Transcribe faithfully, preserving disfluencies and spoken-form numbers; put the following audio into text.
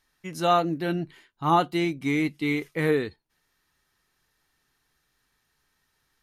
vielsagenden H D G D L.